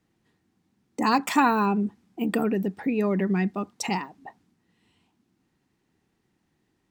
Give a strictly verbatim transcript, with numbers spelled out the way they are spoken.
dot com and go to the Pre-Order My Book tab.